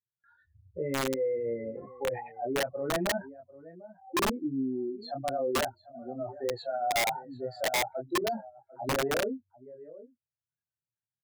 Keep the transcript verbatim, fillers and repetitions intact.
eh, pues había problemas y, y se han pagado ya algunas de esas de esas facturas a día de hoy.